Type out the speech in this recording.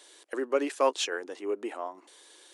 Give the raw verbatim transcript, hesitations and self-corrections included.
Everybody felt sure that he would be hung.